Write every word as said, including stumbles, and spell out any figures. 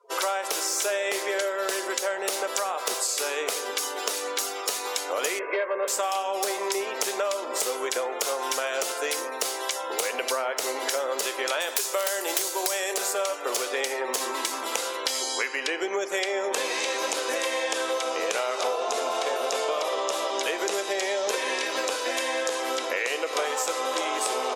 Christ the Savior is returning, the prophets say. Well, He's given us all we need to know, so we don't come as a thief. When the bridegroom comes, if your lamp is burning, you'll go in to supper with Him. We'll be living with Him, living with Him in our home in heaven above. Living with Him, living with Him in the place of peace.